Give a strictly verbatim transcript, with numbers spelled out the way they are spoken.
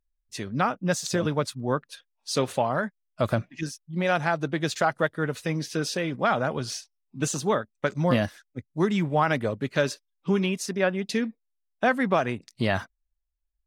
to, not necessarily what's worked so far. Okay. Because you may not have the biggest track record of things to say, wow, that was, this has worked, but more yeah. like, where do you want to go? Because who needs to be on YouTube? Everybody. Yeah.